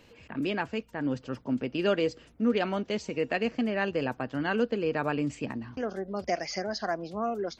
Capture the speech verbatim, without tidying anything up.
También afecta a nuestros competidores. Nuria Montes, secretaria general de la patronal hotelera valenciana. Los ritmos de reservas ahora mismo los